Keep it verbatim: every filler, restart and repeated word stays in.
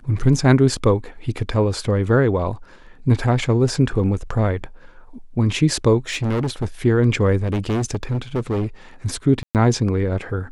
When Prince Andrew spoke, he could tell a story very well. Natasha listened to him with pride. When she spoke, she noticed with fear and joy that he gazed attentively and scrutinizingly at her.